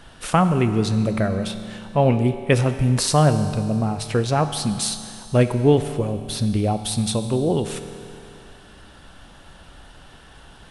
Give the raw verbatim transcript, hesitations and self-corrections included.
Family was in the garret, only it had been silent in the master's absence, like wolf whelps in the absence of the wolf.